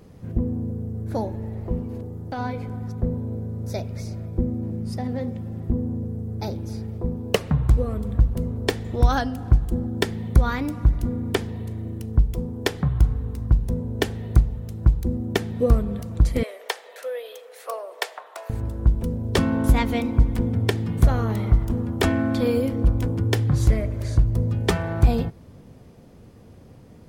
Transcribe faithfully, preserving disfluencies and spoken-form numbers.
four, five, six, seven, eight. One. One. One. One, two, three, four. Seven. Five. Two. Six. Eight.